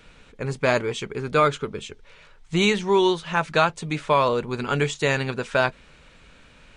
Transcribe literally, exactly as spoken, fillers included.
and his bad bishop is a dark square bishop. These rules have got to be followed with an understanding of the fact